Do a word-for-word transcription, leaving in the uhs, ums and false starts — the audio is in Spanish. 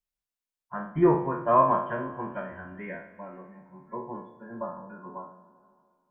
Antíoco estaba marchando contra Alejandría cuando se encontró con los tres embajadores romanos.